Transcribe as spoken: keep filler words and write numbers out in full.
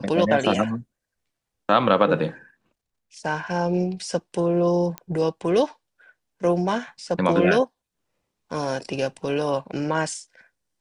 sepuluh Misalnya kali ya. saham, saham berapa tadi? Ru- Saham sepuluh dua puluh, rumah lima belas. sepuluh, eh, tiga puluh, emas